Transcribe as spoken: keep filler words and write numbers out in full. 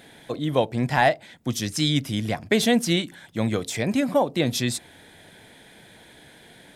E V O 平台不止记忆体两倍升级，拥有全天候电池。